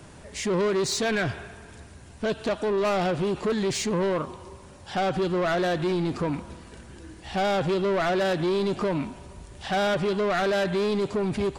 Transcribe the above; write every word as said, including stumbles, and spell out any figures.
شهور السنة، فاتقوا الله في كل الشهور. حافظوا على دينكم، حافظوا على دينكم، حافظوا على دينكم في